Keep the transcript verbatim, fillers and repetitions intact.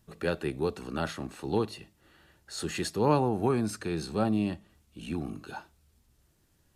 В пятый год в нашем флоте существовало воинское звание юнга.